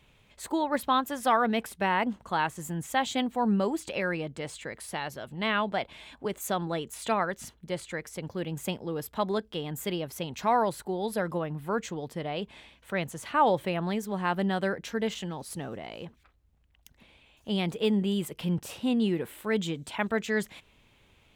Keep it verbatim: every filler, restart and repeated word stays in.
School responses are a mixed bag. Class is in session for most area districts as of now, but with some late starts. Districts including Saint Louis Public and City of Saint Charles schools are going virtual today. Francis Howell families will have another traditional snow day. And in these continued frigid temperatures,